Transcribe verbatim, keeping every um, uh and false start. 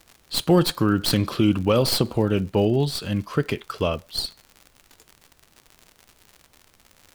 Sports groups include well-supported bowls and cricket clubs.